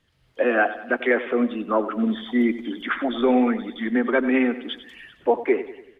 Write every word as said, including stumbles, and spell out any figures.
é, da criação de novos municípios, de fusões, de desmembramentos. Por quê?